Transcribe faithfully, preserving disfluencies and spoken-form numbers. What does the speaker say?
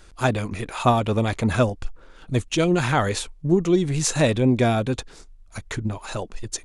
I don't hit harder than I can help, and if Jonah Harris would leave his head unguarded, I could not help hitting.